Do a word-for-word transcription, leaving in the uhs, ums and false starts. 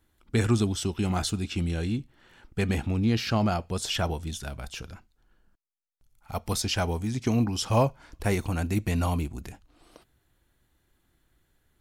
بهروز وثوقی و مسعود کیمیایی به مهمونی شام عباس شباویز دعوت شدن. عباس شباویزی که اون روزها تهیه کننده به نامی بوده.